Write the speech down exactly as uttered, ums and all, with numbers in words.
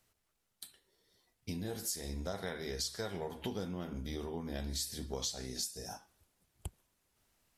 Inertzia indarrari esker lortu genuen bihurgunean istripua saihestea.